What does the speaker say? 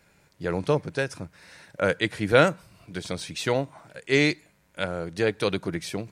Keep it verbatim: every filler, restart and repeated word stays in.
il y a longtemps peut-être, euh, écrivain de science-fiction et euh, directeur de collection